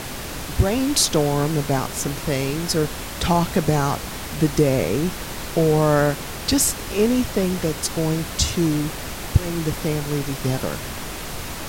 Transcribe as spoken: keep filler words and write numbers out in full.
brainstorm about some things or talk about the day or just anything that's going to bring the family together.